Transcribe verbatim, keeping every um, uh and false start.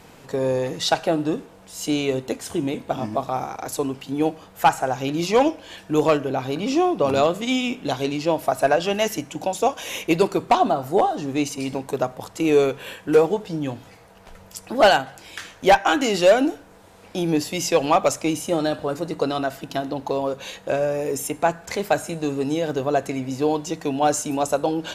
que chacun d'eux s'est exprimé par mmh. rapport à, à son opinion face à la religion, le rôle de la religion dans mmh. leur vie, la religion face à la jeunesse et tout consort. Et donc, par ma voix, je vais essayer donc d'apporter euh, leur opinion. Voilà. Il y a un des jeunes, il me suit sur moi parce qu'ici on a un problème, il faut dire qu'on est en Afrique, hein, donc euh, euh, c'est pas très facile de venir devant la télévision, dire que moi, si, moi, ça. Donc